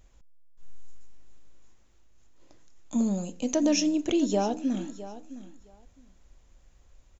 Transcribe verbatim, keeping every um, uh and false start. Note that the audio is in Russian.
ой это даже неприятно